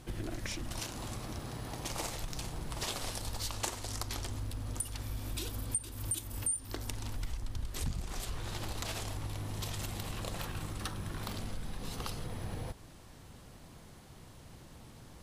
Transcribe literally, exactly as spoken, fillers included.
in action.